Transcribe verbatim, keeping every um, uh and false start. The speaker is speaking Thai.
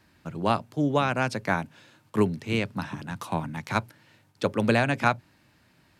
หรือว่าผู้ว่าราชการกรุงเทพมหานครนะครับจบลงไปแล้วนะครับ